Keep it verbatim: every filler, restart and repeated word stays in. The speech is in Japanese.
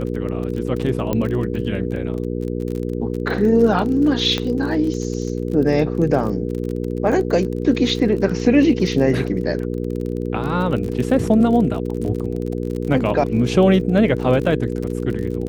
だったから、実はケイさんあんま料理できないみたいな。僕あんましないっすね普段。まあなんか一時してる、なんかする時期しない時期みたいな。ああ、実際そんなもんだ僕も。なんか無償に何か食べたい時とか作るけど、